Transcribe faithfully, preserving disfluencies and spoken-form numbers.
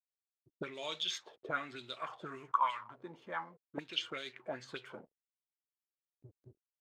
The largest towns in the Achterhoek are Doetinchem, Winterswijk and Zutphen.